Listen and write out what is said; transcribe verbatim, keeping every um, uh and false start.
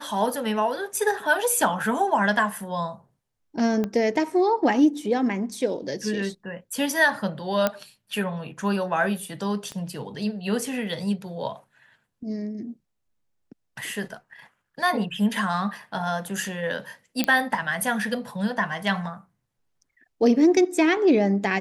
好久没玩，我就记得好像是小时候玩的大富翁。嗯，对，大富翁玩一局要蛮久的，对其实。对对，其实现在很多这种桌游玩一局都挺久的，因尤其是人一多。嗯，是的，那你平常呃，就是一般打麻将是跟朋友打麻将吗？我一般跟家里人打